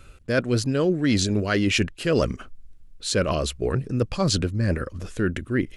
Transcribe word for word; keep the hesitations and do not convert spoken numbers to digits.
"That was no reason why you should kill him," said Osborne in the positive manner of the third degree.